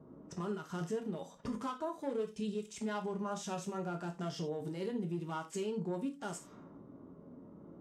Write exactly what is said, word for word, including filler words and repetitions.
Ման նախաձեռնող Թուրքական խորհրդի և Չմիավորման շարժման գագաթնաժողովները նվիրված էին կովիդ տասնինը